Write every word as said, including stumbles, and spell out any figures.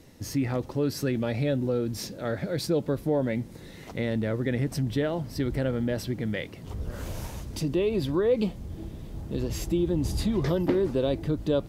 See how closely my hand loads are, are still performing. And uh, we're gonna hit some gel, see what kind of a mess we can make. Today's rig is a Stevens two hundred that I cooked up